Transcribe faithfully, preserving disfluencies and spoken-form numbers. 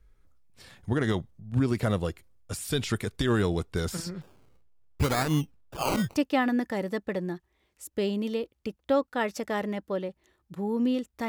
We're going to go really kind of like eccentric, ethereal with this. But I'm... ഒറ്റയ്ക്കാണെന്ന് കരുതപ്പെടുന്ന സ്പെയിനിലെ TikTok കാഴ്ചക്കാരനെ പോലെ ഭൂമിയിൽ